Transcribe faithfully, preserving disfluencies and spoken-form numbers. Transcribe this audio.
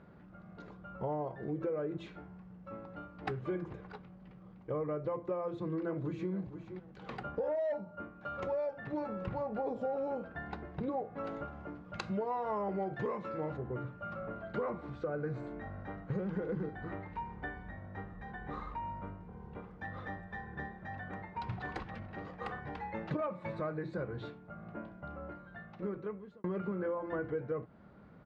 Oh, uite-l aici. Perfect. Iar la dreapta să nu ne împușim. Oh! Bă, bă, bă, bă, ho, nu! Mamă, praf m-a făcut. Praf s-a ales. Praf s-a ales iarăși. Nu, trebuie să merg undeva mai pe dreapta.